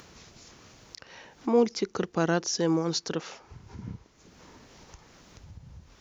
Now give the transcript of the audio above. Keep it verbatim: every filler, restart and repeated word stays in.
мультик корпорация монстров